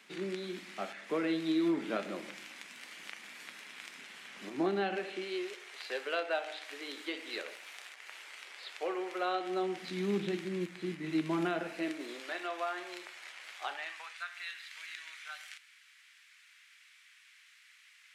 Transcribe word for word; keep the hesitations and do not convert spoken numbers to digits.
a školení úřadu. V monarchii se vladařství dědilo. Spoluvládnoucí úředníci byli monarchem jmenováni, anebo také svůj úřad